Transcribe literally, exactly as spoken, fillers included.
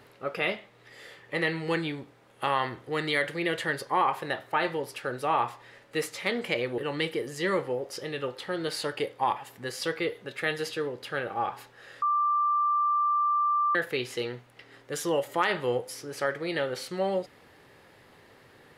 okay? And then when you um, when the Arduino turns off and that five volts turns off, this ten K, it'll make it zero volts and it'll turn the circuit off. The circuit, the transistor will turn it off. Interfacing this little five volts, this Arduino, the small